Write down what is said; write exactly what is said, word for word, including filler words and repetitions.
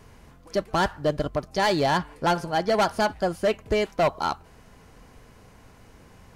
cepat dan terpercaya, langsung aja WhatsApp ke Sekte Top Up.